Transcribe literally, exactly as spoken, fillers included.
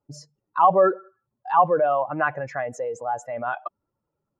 Albert, Alberto, I'm not going to try and say his last name. I,